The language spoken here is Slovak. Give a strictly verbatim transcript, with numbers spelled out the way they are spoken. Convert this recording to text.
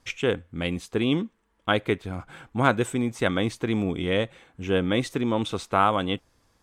ešte mainstream, aj keď moja definícia mainstreamu je, že mainstreamom sa stáva niečo,